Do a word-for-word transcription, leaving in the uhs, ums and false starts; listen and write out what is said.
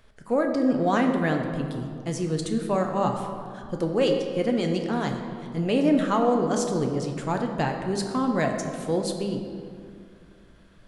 The cord didn't wind around the Pinky, as he was too far off, but the weight hit him in the eye and made him howl lustily as he trotted back to his comrades at full speed.